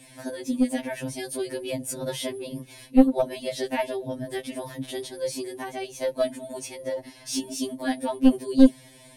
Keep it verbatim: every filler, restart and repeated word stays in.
可能今天在这儿首先做一个免责的声明，因为我们也是带着我们的这种很真诚的心跟大家一起来关注目前的新型冠状病毒疫